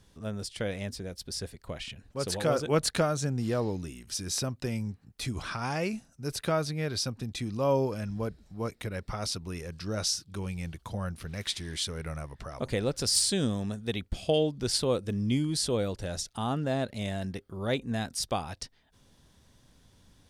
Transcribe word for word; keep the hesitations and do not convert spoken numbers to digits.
Then let's try to answer that specific question. What's so what ca- what's causing the yellow leaves? Is something too high that's causing it? Is something too low? And what, what could I possibly address going into corn for next year so I don't have a problem? Okay, let's assume that he pulled the soil, the new soil test on that end right in that spot.